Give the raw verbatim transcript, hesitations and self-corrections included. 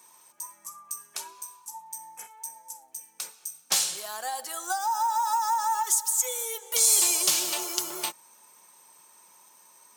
Я родилась в Сибири.